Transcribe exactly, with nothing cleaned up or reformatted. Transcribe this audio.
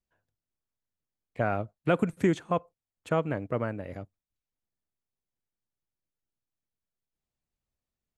ครับแล้วคุณฟิลชอบชอบหนังประมาณไหนครับ